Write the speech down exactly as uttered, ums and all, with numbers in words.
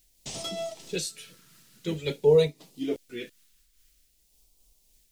Just don't look boring. You look great.